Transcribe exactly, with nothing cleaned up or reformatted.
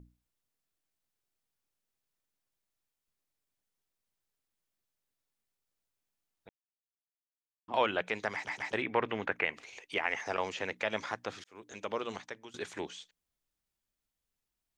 هاقول لك أنت محتاج فريق برضه متكامل، يعني إحنا لو مش هنتكلم حتى في الفلوس، أنت برضه محتاج جزء فلوس.